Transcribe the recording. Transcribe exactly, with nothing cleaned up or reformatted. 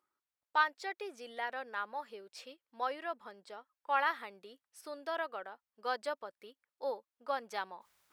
ପାଞ୍ଚଟି ଜିଲ୍ଲାର ନାମ ହେଉଛି ମୟୂରଭଞ୍ଜ, କଳାହାଣ୍ଡି, ସୁନ୍ଦରଗଡ଼, ଗଜପତି ଓ ଗଞ୍ଜାମ ।